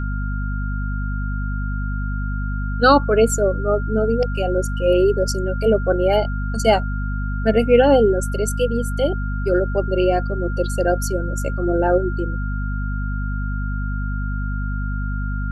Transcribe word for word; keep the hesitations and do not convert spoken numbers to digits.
No, por eso, no, no digo que a los que he ido, sino que lo ponía, o sea, me refiero a de los tres que diste, yo lo pondría como tercera opción, o sea, como la última.